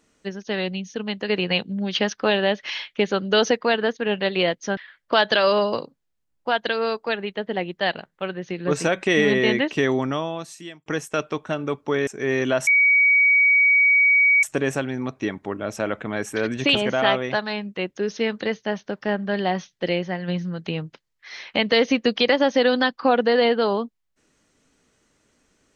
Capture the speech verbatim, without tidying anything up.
Por eso se ve un instrumento que tiene muchas cuerdas, que son doce cuerdas, pero en realidad son cuatro, cuatro cuerditas de la guitarra, por decirlo O así. sea ¿Sí me que, entiendes? que uno siempre está tocando pues eh, las tres al mismo tiempo. la- O sea, lo que me has dicho que Sí, es grave. exactamente. Tú siempre estás tocando las tres al mismo tiempo. Entonces, si tú quieres hacer un acorde de do,